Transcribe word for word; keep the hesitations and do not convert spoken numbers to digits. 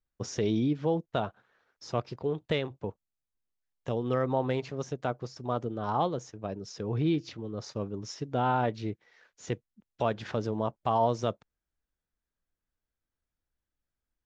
Você ir e voltar, só que com o tempo. Então, normalmente você está acostumado na aula, você vai no seu ritmo, na sua velocidade, você pode fazer uma pausa